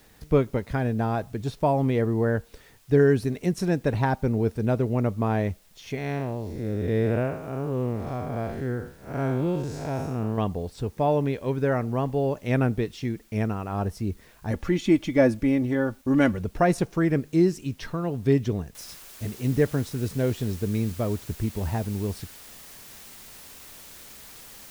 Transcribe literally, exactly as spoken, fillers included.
book, but kind of not, but just follow me everywhere. There's an incident that happened with another one of my channels, Rumble. So follow me over there on Rumble and on BitChute and on Odyssey. I appreciate you guys being here. Remember, the price of freedom is eternal vigilance, and indifference to this notion is the means by which the people have and will succeed.